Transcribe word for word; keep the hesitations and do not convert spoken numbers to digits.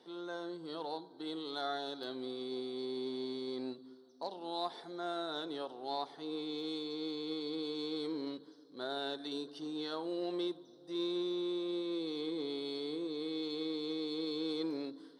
لله رب العالمين الرحمن الرحيم مالك يوم الدين